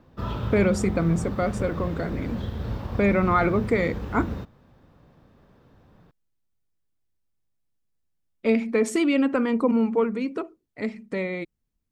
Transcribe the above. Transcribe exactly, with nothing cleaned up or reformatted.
Pero sí, también se puede hacer con canela. Pero no algo que... Ah, este sí viene también como un polvito. Este,